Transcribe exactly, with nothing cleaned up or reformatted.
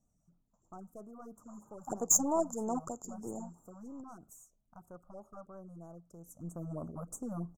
On February twenty-fourth, а почему одиноко тебе? Three months after Pearl Harbor and the United States entering World War Two,